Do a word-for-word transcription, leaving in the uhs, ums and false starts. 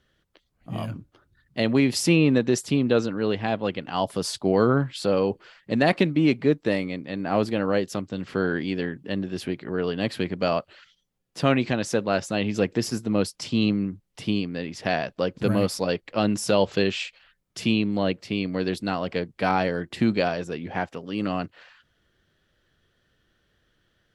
Yeah. Um, and we've seen that this team doesn't really have like an alpha scorer. So, and that can be a good thing. And, and I was going to write something for either end of this week or early next week about Tony kind of said last night, he's like, this is the most team team that he's had, like the right. most like unselfish team, like team where there's not like a guy or two guys that you have to lean on.